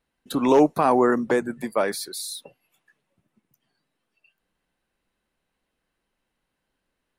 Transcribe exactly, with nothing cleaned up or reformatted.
to low-power embedded devices.